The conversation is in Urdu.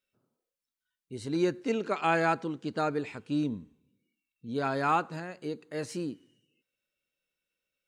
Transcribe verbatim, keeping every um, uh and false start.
اس لیے تلک آیات الکتاب الحکیم، یہ آیات ہیں ایک ایسی